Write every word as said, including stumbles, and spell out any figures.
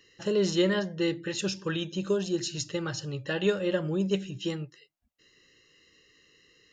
Cárceles llenas de presos políticos y el sistema sanitario era muy deficiente.